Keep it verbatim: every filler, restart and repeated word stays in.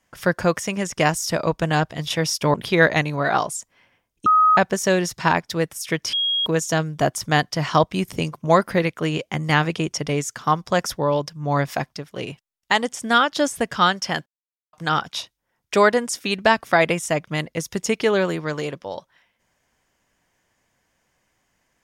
for coaxing his guests to open up and share stories here anywhere else. Each episode is packed with strategic wisdom that's meant to help you think more critically and navigate today's complex world more effectively. And it's not just the content that's top-notch. Jordan's Feedback Friday segment is particularly relatable.